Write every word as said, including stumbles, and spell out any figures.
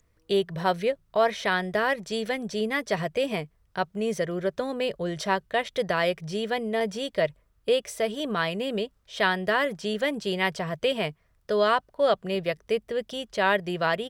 एक भव्य और शानदार जीवन जीना चाहते हैं, अपनी ज़रूरतों में उलझा कष्टदायक जीवन न जीकर, एक सही मायने में शानदार जीवन जीना चाहते हैं, तो आपको अपने व्यक्तित्व की चारदीवारी